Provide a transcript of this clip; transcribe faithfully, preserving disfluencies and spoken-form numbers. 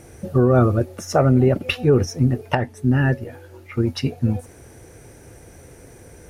Velvet suddenly appears and attacks Nadia, Richie and